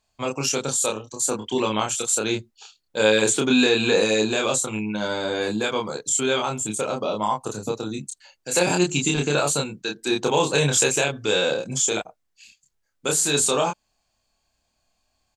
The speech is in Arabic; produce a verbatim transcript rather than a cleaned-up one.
عمال كل شويه تخسر تخسر بطوله، ما عادش تخسر ايه. آه، اسلوب الل- الل- اللعب اصلا، آه، اللعبه اسلوب اللعب عندي في الفرقه بقى معقد الفتره دي. هتلاقي في حاجات كتير كده اصلا ت- ت- تبوظ اي نفسيه لعب، آه، نفس تلعب. بس الصراحه